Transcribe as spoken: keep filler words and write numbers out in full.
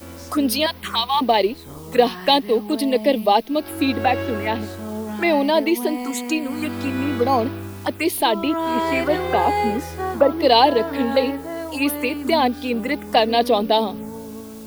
ਖੁੰਝੀਆਂ ਥਾਵਾਂ ਬਾਰੇ ਗ੍ਰਾਹਕਾਂ ਤੋਂ ਕੁਝ ਨਕਾਰਾਤਮਕ ਫੀਡਬੈਕ ਸੁਣਿਆ ਹੈ। ਮੈਂ ਉਹਨਾਂ ਦੀ ਸੰਤੁਸ਼ਟੀ ਨੂੰ ਯਕੀਨੀ ਬਣਾਉਣ ਅਤੇ ਸਾਡੀ ਪੇਸ਼ੇਵਰ ਕਾਪ ਨੂੰ ਬਰਕਰਾਰ ਰੱਖਣ ਲਈ ਇਸ 'ਤੇ ਧਿਆਨ ਕੇਂਦਰਿਤ ਕਰਨਾ ਚਾਹੁੰਦਾ ਹਾਂ।